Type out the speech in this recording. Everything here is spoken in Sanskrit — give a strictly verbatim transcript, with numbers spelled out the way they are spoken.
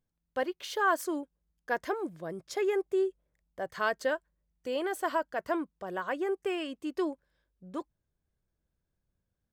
परीक्षासु कथं वञ्चयन्ति तथा च तेन सह कथं पलायन्ते इति तु दुःखदायकम्।